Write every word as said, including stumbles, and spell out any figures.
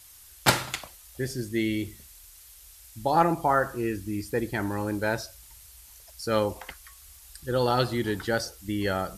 This is the bottom part is the Steadicam Merlin vest. So it allows you to adjust the uh,